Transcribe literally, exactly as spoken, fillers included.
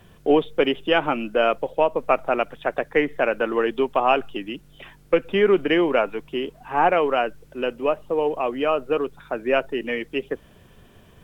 اوس پرېختیا هم د پخوا په پرتله په چټکۍ سره د لوړېدو په حال کې دي. په تیرو دریو ورځو کې هر ورځ له دوه سوه او یا زرو څخه زیاتې نوې پیښې